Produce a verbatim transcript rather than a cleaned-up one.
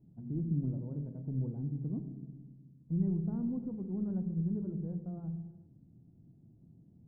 aquellos simuladores acá con volante y todo. Y me gustaba mucho porque, bueno, la sensación de velocidad estaba